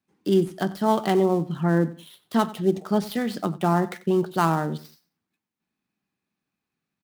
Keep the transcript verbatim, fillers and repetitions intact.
is a tall annual herb topped with clusters of dark pink flowers.